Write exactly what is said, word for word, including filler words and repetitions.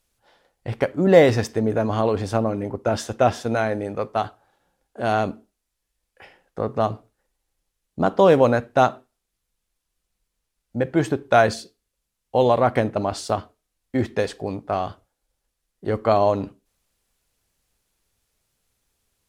ehkä yleisesti, mitä mä haluaisin sanoa niin kuin tässä, tässä näin, niin tota, ää, tota, mä toivon, että me pystyttäisiin olla rakentamassa yhteiskuntaa, joka on